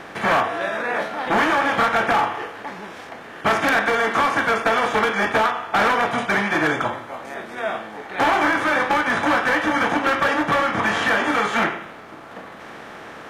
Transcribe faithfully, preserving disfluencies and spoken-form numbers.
Oui, on est Brakata. Parce que la délinquance s'est installée au sommet de l'État, alors on va tous devenir des délinquants. Comment vous voulez faire les bons discours à quelqu'un qui vous écoute même pas, il vous prend même pour des chiens, il vous insulte.